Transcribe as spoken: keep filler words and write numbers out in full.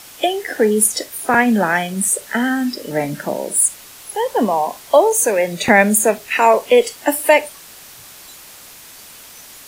increased fine lines and wrinkles. Furthermore, also in terms of how it affects